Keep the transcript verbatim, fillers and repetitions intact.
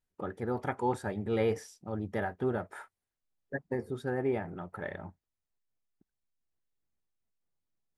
cualquier otra cosa, inglés o literatura, pf, ¿qué sucedería? No creo.